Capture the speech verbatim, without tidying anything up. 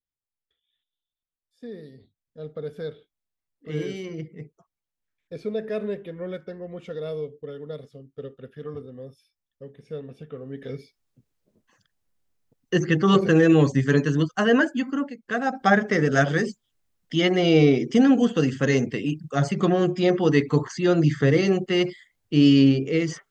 Sí, al parecer. Pues Y es una carne que no le tengo mucho agrado por alguna razón, pero prefiero los demás, aunque sean más económicas. es que No todos sé, tenemos diferentes gustos. Además, yo creo que cada parte de la res tiene, tiene un gusto diferente, y así como un tiempo de cocción diferente, y es